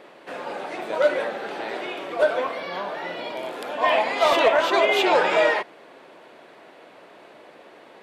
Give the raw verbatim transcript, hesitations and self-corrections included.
Shoot, shoot, shoot.